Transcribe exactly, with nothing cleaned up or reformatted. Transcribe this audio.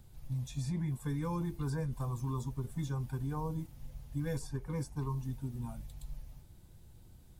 Gli incisivi inferiori presentano sulla superficie anteriori diverse creste longitudinali.